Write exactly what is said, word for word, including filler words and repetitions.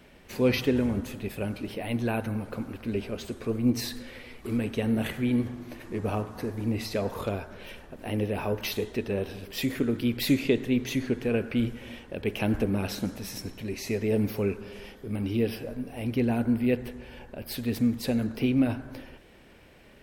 Vorstellung und für die freundliche Einladung. Man kommt natürlich aus der Provinz immer gern nach Wien. Überhaupt, Wien ist ja auch eine der Hauptstädte der Psychologie, Psychiatrie, Psychotherapie bekanntermaßen. Und das ist natürlich sehr ehrenvoll, wenn man hier eingeladen wird zu diesem, zu einem Thema.